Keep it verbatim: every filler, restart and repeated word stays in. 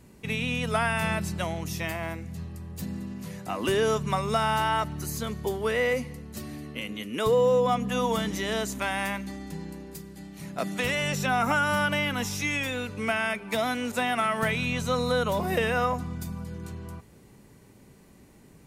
City lights don't shine. I live my life the simple way, and you know I'm doing just fine. I fish, I hunt, and I shoot my guns, and I raise a little hell.